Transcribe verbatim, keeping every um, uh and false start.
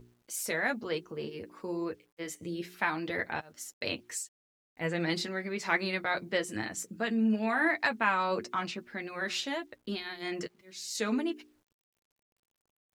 Sara Blakely, who is the founder of Spanx. As I mentioned, we're going to be talking about business, but more about entrepreneurship. And there's so many